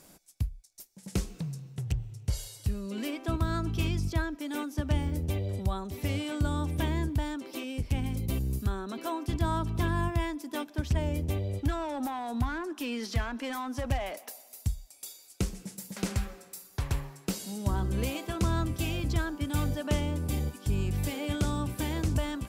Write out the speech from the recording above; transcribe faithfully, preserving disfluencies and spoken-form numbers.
Two little monkeys jumping on the bed. One fell off and bumped his head. Mama called the doctor and the doctor said, no more monkeys jumping on the bed. One little monkey jumping on the bed. He fell off and bumped